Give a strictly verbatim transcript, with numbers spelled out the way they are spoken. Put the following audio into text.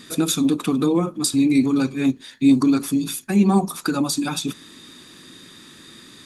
في نفس الدكتور دوت مثلا يجي يقول لك ايه، يجي يقول لك في, في اي موقف كده مثلا يحصل